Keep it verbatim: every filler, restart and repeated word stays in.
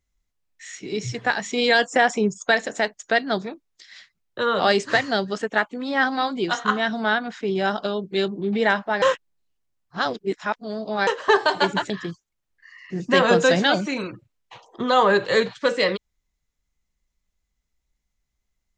Se, se, tá, se ela disser assim, espere, espere, espere não, viu? Ó, Ah, espere não, você trata de me arrumar um dia. Se não me arrumar, meu filho, eu, eu, eu me virar pra pagar. Ah, um, um, um, desse incentivo. Não tem não, eu tô condições, tipo não. assim. Não, eu, eu, tipo assim, a